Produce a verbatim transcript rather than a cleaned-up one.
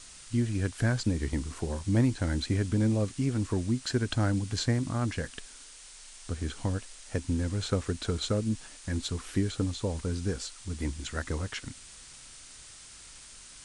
Beauty had fascinated him before. Many times he had been in love even for weeks at a time with the same object. But his heart had never suffered so sudden and so fierce an assault as this within his recollection.